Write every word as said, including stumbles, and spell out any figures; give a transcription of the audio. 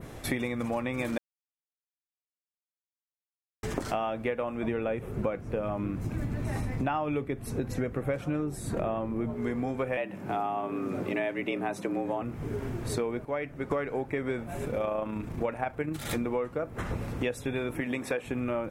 feeling in the morning and then uh, get on with your life. But um, now, look, it's it's we're professionals. Um, we, we move ahead. Um, you know, every team has to move on. So we're quite we're quite okay with um, what happened in the World Cup yesterday. The fielding session. Uh,